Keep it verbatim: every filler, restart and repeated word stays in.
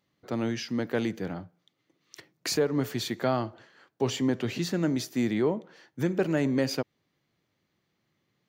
κατανοήσουμε καλύτερα. Ξέρουμε φυσικά πως η μετοχή σε ένα μυστήριο δεν περνάει μέσα